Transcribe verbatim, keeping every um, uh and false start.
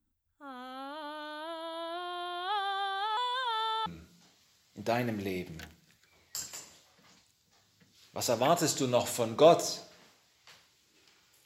In deinem Leben? Was erwartest du noch von Gott?